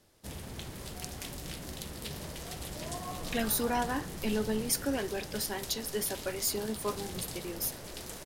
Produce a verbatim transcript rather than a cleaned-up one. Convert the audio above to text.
Clausurada, el obelisco de Alberto Sánchez desapareció de forma misteriosa.